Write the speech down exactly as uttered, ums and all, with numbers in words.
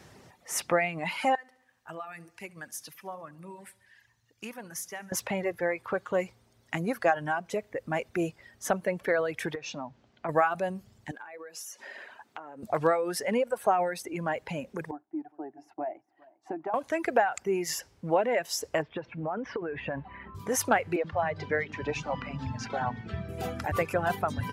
spraying ahead, allowing the pigments to flow and move. Even the stem is painted very quickly, and you've got an object that might be something fairly traditional. A robin, an iris, um, a rose, any of the flowers that you might paint would work beautifully this way. So don't think about these what-ifs as just one solution. This might be applied to very traditional painting as well. I think you'll have fun with it.